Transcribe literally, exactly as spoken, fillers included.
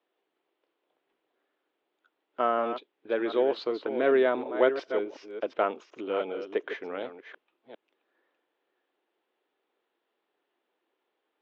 And there is also the Merriam-Webster's Advanced Learners Dictionary.